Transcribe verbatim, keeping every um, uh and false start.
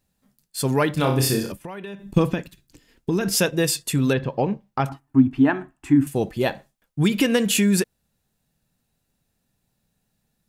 So right now this is a Friday, perfect. Well, let's set this to later on at three p m to four p m We can then choose